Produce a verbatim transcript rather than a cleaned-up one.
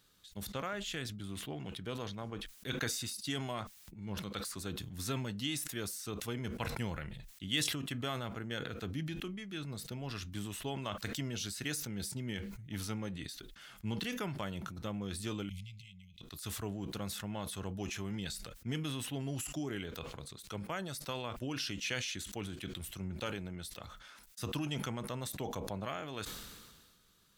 Но вторая часть, безусловно, у тебя должна быть экосистема, можно так сказать, взаимодействия с твоими партнерами. И если у тебя, например, это би би ту би бизнес, ты можешь, безусловно, такими же средствами с ними и взаимодействовать. Внутри компании, когда мы сделали внедрение эту цифровую трансформацию рабочего места, мы, безусловно, ускорили этот процесс. Компания стала больше и чаще использовать этот инструментарий на местах. Сотрудникам это настолько понравилось.